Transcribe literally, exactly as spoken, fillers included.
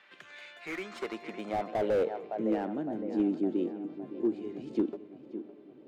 Hering jadi kini nyampale nyaman nam jiu juri, uyeri juri.